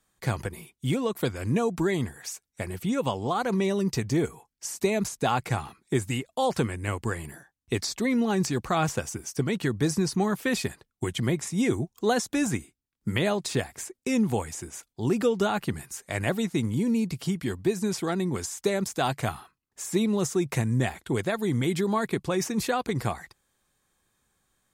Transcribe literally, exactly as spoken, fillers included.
company, you look for the no-brainers. And if you have a lot of mailing to do, Stamps dot com is the ultimate no-brainer. It streamlines your processes to make your business more efficient, which makes you less busy. Mail checks, invoices, legal documents, and everything you need to keep your business running with Stamps dot com. Seamlessly connect with every major marketplace and shopping cart.